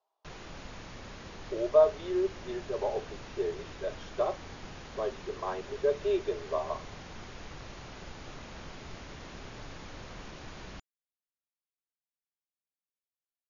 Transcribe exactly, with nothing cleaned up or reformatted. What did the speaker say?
Oberwil gilt aber offiziell nicht als Stadt, weil die Gemeinde dagegen war.